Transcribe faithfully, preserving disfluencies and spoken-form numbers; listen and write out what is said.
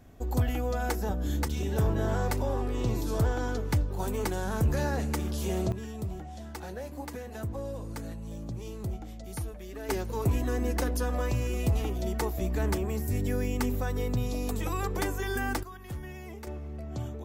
kuliwaza kila unapoumizwa. Kwani unahangaikia nini? Anayekupenda bora ni mimi. Isubira yako inanikata maini. Nilipofika mimi sijui nifanye nini. Jua penzi lako